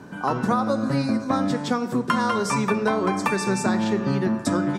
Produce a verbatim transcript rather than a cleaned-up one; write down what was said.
I'll probably eat lunch at Chung Fu Palace, even though it's Christmas, I should eat a turkey.